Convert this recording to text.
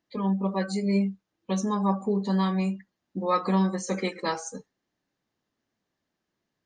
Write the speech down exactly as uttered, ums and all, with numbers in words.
którą prowadzili, rozmowa półtonami była grą wysokiej klasy.